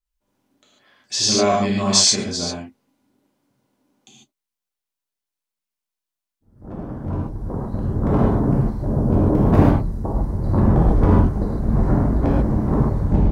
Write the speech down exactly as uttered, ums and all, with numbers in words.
Es is allowed me a nice slither zone.